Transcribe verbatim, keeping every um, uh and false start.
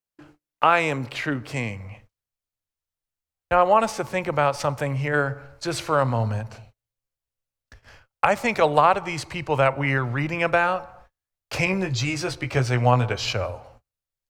I am true king. Now, I want us to think about something here just for a moment. I think a lot of these people that we are reading about came to Jesus because they wanted a show.